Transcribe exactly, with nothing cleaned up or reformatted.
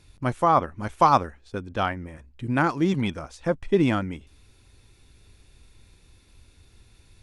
"My father, my father," said the dying man, "do not leave me thus. Have pity on me."